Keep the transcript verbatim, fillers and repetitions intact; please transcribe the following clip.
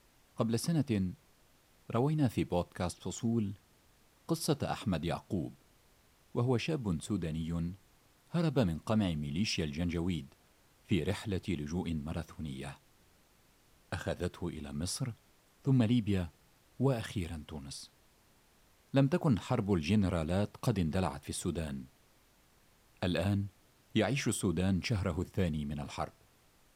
قبل سنة روينا في بودكاست فصول قصة أحمد يعقوب، وهو شاب سوداني هرب من قمع ميليشيا الجنجويد في رحلة لجوء ماراثونية أخذته إلى مصر ثم ليبيا وأخيرا تونس. لم تكن حرب الجنرالات قد اندلعت في السودان. الآن يعيش السودان شهره الثاني من الحرب،